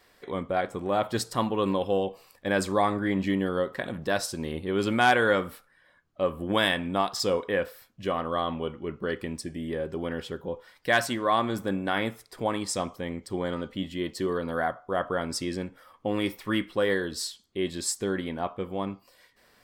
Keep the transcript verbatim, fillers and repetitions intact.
It went back to the left, just tumbled in the hole. And as Ron Green Junior wrote, kind of destiny. It was a matter of of when, not so if, Jon Rahm would, would break into the uh, the winner's circle. Cassie, Rahm is the ninth twenty-something to win on the P G A Tour in the wrap wraparound season. Only three players ages thirty and up have won.